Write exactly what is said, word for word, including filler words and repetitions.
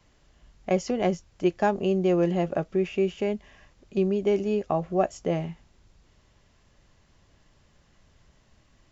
as soon as they come in they will have appreciation immediately of what's there